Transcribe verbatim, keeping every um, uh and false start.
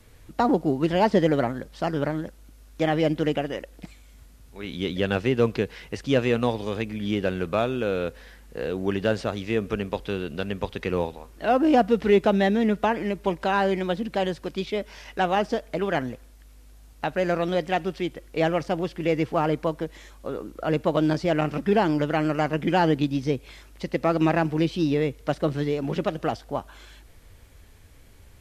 Pas beaucoup. Oui, là, c'était le branle. Ça, le branle, il y en avait en tous les quarts d'heure. Oui, il y en avait. Donc, est-ce qu'il y avait un ordre régulier dans le bal euh, où les danses arrivaient un peu n'importe, dans n'importe quel ordre? Ah oui, à peu près quand même. Une, une polka, une mazurka, une scottish, la valse et le branle. Après, le rondo est là tout de suite. Et alors, ça bousculait des fois à l'époque. À l'époque, on dansait en reculant, le branle, la reculade qui disait. C'était pas marrant pour les filles, hein, parce qu'on faisait. Moi, j'ai pas de place, quoi.